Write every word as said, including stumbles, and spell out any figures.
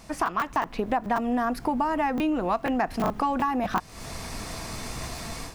สามารถจัดทริปแบบดำน้ำสกูบ้าไดวิ่งหรือว่าเป็นแบบสโนว์เกิลได้ไหมคะ